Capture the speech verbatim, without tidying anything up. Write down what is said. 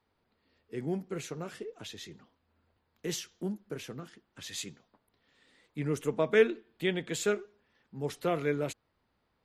en un personaje asesino. Es un personaje asesino. Y nuestro papel tiene que ser mostrarle las